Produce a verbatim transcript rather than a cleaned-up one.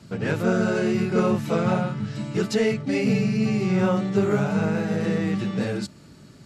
Whenever you go far, you'll take me on the ride, and there's